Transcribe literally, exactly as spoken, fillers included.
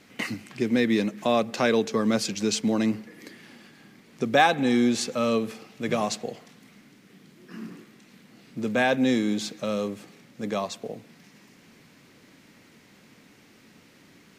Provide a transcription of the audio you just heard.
give maybe an odd title to our message this morning: The Bad News of the Gospel. The Bad News of the Gospel.